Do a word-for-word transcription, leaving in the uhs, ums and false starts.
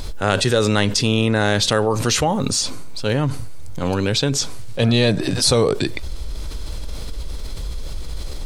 uh, two thousand nineteen, I started working for Schwann's. So, yeah, I'm working there since. And, yeah, so